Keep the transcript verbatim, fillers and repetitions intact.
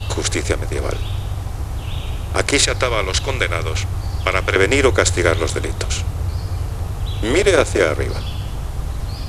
justicia medieval. Aquí se ataba a los condenados para prevenir o castigar los delitos. Mire hacia arriba.